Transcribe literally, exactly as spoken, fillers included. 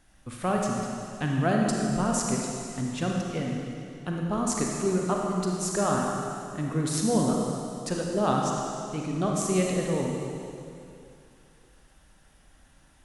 were frightened and ran to the basket and jumped in, and the basket flew up into the sky and grew smaller till at last he could not see it at all.